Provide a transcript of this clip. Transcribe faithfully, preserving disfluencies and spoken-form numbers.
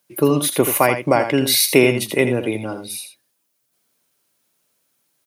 vehicles to fight battles staged in arenas.